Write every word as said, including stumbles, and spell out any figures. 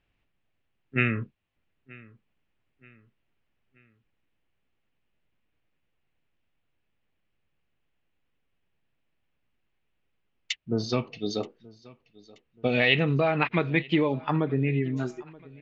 إمم، إمم، إمم، إمم. بالضبط، بالضبط. بعيدًا بقى عن أحمد مكي ومحمد هنيدي والناس دي.